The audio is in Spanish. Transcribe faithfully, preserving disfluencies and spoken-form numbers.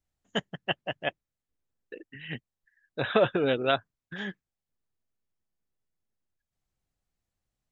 ¿Verdad?